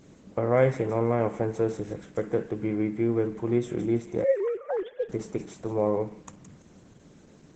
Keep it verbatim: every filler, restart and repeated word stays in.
A rise in online offences is expected to be reviewed when police release their statistics tomorrow.